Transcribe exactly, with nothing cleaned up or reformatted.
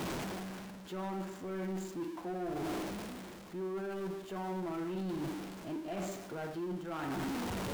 John Ferns Nicole, Burrell John Marie, and S. Rajendran.